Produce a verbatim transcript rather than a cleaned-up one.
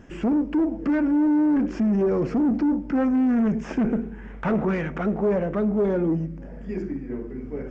Sunt tuperiți, eu, sunt tuperiți. Pancuera, pancuera, pancuera lui. Chi è scritto?